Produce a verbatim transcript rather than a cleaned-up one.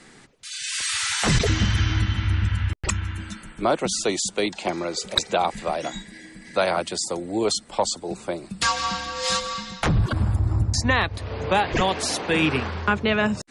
Motorists see speed cameras as Darth Vader. They are just the worst possible thing. Snapped, but not speeding. I've never